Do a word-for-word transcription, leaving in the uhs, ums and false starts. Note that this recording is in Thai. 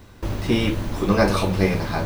ที่คุณต้องการจะคอมเพลนนะครับ